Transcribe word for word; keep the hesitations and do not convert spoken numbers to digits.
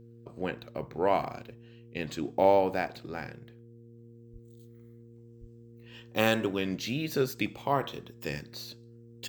went abroad into all that land. And when Jesus departed thence